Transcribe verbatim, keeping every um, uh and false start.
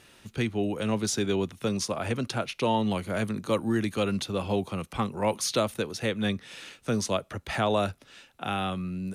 of people, and obviously there were the things that I haven't touched on, like I haven't got really got into the whole kind of punk rock stuff that was happening, things like Propeller, um,